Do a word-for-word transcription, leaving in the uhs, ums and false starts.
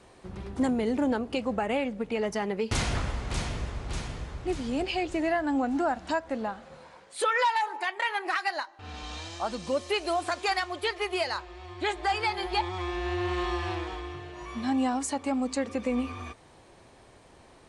ನಮ್ಮೆಲ್ಲರೂ ನಂಬಿಕೆಗೂ ಬರೆ ಎಳ್ದ್ಬಿಟ್ಟಿಯಲ್ಲ ಜಾಹ್ನವಿ. ನೀವು ಏನು ಹೇಳ್ತಿದ್ದೀರಾ ನಂಗೆ ಒಂದು ಅರ್ಥ ಆಗ್ತಿಲ್ಲ. ಸುಳ್ಳಲ್ಲ ಅವ್ರು ಕಂಡ್ರೆ ನನ್ಗೆ ಆಗಲ್ಲ. ಅದು ಗೊತ್ತಿದ್ದು ಸತ್ಯನ ಮುಚ್ಚಿಡ್ತಿದೀಯಲ್ಲ, ಎಷ್ಟು ಧೈರ್ಯ ನಿನ್ಗೆ? ನಾನು ಯಾವ ಸತ್ಯ ಮುಚ್ಚಿಡ್ತಿದ್ದೀನಿ?